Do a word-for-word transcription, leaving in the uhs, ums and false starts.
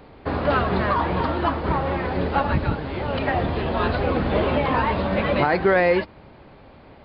Hi, Grace.